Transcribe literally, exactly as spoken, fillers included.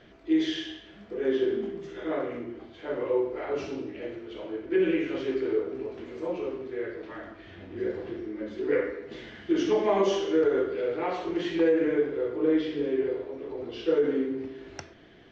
is, bij deze vergadering gaan we ook bij uitzondering even met z'n allen in de binnenring gaan zitten, omdat de microfoons ook niet werken, maar die werken op dit moment weer wel. Dus nogmaals, uh, uh, raadscommissieleden, uh, collegeleden, hopelijk ondersteuning.